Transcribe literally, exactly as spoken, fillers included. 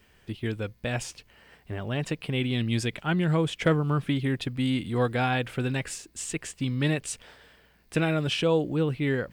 to hear the best in Atlantic Canadian music. I'm your host, Trevor Murphy, here to be your guide for the next sixty minutes. Tonight on the show, we'll hear